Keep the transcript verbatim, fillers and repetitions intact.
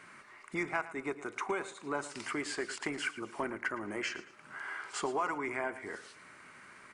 you have to get the twist less than three sixteenths from the point of termination. So what do we have here?